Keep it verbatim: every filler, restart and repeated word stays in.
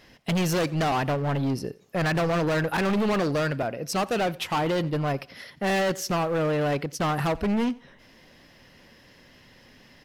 And he's like, no, I don't want to use it. And I don't want to learn. I don't even want to learn about it. It's not that I've tried it and been like, eh, it's not really like, it's not helping me.